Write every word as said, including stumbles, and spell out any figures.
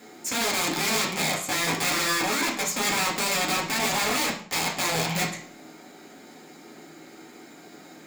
Seuraavaan tilanteeseen tämä rahoitusvarautuneiden palvelun näyttää tällä hetkellä.